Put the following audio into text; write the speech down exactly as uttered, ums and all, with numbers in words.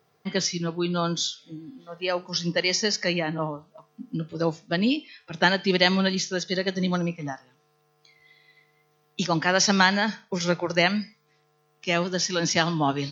que si avui no, ens, no dieu que us interessa és que ja no, no podeu venir, per tant activarem una llista d'espera que tenim una mica llarga. I com cada setmana us recordem que heu de silenciar el mòbil.